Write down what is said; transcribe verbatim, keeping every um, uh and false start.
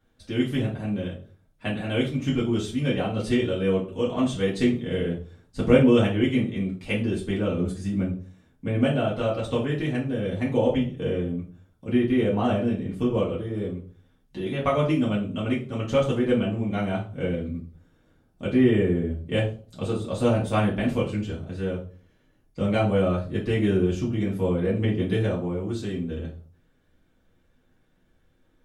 Det er jo ikke fordi, han, han, han, han er jo ikke sådan en type, der går ud og sviner de andre til, eller laver åndssvage ting. Så på den måde er han jo ikke en, en kantet spiller, eller hvad man skal sige, men, men en mand, der, der, der står ved det, han, han går op i, og det, det er meget andet end, end fodbold, og det, det kan jeg bare godt lide, når man, når man, ikke, når man tør stå ved det, man nu engang er. Og det, ja, og så, og så er han, så er han et mandfolk, synes jeg. Altså, der var en gang, hvor jeg, jeg dækkede Superligaen for et andet medie end det her, hvor jeg udsendte